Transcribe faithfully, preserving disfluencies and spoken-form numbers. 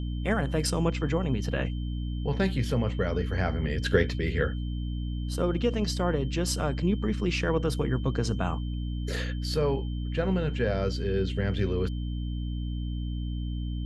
Aaron, thanks so much for joining me today. Well, thank you so much, Bradley, for having me. It's great to be here. So to get things started, just uh, can you briefly share with us what your book is about? So Gentlemen of Jazz is Ramsey Lewis.